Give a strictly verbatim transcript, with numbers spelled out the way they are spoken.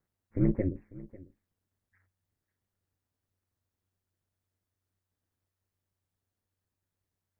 ¿Sí me entiendes? ¿Sí me entiendes?